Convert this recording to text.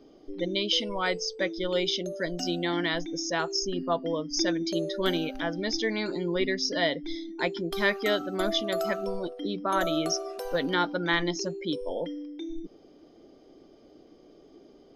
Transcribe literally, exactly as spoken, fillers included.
The nationwide speculation frenzy known as the South Sea Bubble of seventeen twenty, as Mister Newton later said, "I can calculate the motion of heavenly bodies, but not the madness of people."